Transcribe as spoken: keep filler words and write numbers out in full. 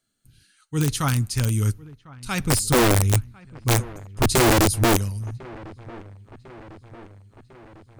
where they try and tell you a type of story, but pretend it's real.